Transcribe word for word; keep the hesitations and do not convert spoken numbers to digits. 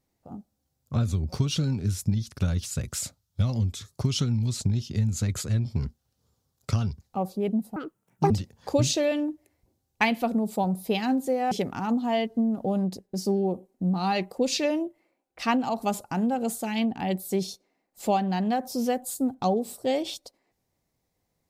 Also kuscheln ist nicht gleich Sex. Ja, und kuscheln muss nicht in Sex enden. Kann. Auf jeden Fall. Und kuscheln einfach nur vorm Fernseher, sich im Arm halten und so mal kuscheln, kann auch was anderes sein, als sich voreinander zu setzen, aufrecht.